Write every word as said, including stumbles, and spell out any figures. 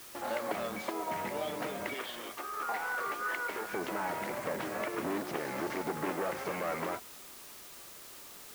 This is my success. This is the big Rasta man, man.